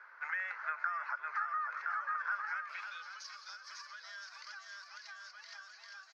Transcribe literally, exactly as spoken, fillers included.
نلقاو نلقاو